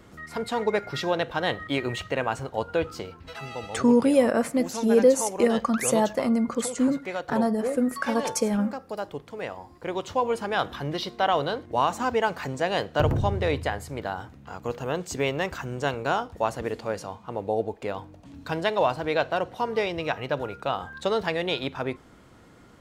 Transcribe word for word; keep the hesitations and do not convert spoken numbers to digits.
삼천구백구십 원에 파는 이 음식들의 맛은 어떨지 한번 먹어볼게요. Tori eröffnet jedes ihrer Konzerte in dem Kostüm einer der fünf Charaktere. 생각보다 도톰해요. 그리고 초밥을 사면 반드시 따라오는 와사비랑 간장은 따로 포함되어 있지 않습니다. 아, 그렇다면 집에 있는 간장과 와사비를 더해서 한번 먹어볼게요. 간장과 와사비가 따로 포함되어 있는 게 아니다 보니까 저는 당연히 이 밥이